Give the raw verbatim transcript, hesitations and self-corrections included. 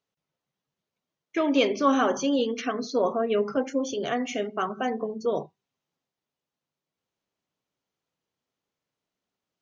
重点做好经营场所和游客出行安全防范工作